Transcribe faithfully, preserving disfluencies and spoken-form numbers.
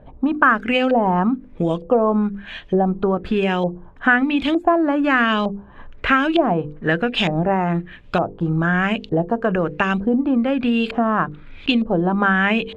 มีปากเรียวแหลมหัวกลมลำตัวเพียวหางมีทั้งสั้นและยาวเท้าใหญ่แล้วก็แข็งแรงเกาะกิ่งไม้แล้วก็กระโดดตามพื้นดินได้ดีค่ะกินผลไม้